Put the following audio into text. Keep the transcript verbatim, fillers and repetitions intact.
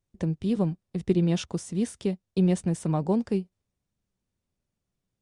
пивом вперемешку с виски и местной самогонкой?